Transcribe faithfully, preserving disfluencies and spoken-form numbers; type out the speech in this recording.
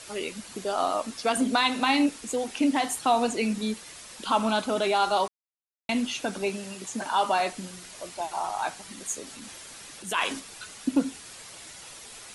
irgendwie da, ich weiß nicht, mein, mein so Kindheitstraum ist irgendwie ein paar Monate oder Jahre auf Mensch verbringen, ein bisschen arbeiten und da einfach ein bisschen sein.